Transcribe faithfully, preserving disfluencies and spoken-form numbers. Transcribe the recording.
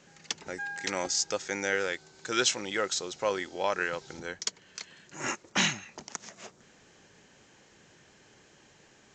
like, you know, stuff in there, like, because it's from New York, so it's probably water up in there.